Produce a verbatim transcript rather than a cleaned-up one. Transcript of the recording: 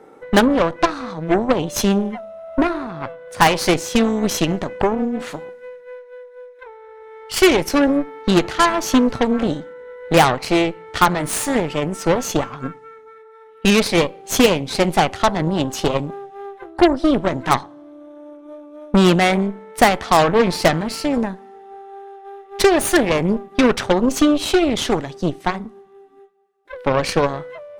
能有大无畏心，那才是修行的功夫。世尊以他心通力，了知他们四人所想，于是现身在他们面前，故意问道：你们在讨论什么事呢？这四人又重新叙述了一番。佛说：